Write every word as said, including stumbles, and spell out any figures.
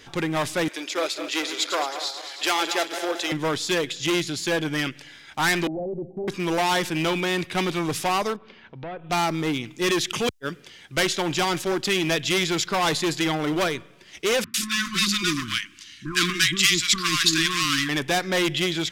putting our faith and trust in Jesus Christ. John chapter fourteen, verse six, Jesus said to them, I am the way, the truth, and the life, and no man cometh unto the Father but by me. It is clear, based on John fourteen, that Jesus Christ is the only way. If there was another way, that would make Jesus Christ a liar. And if that made Jesus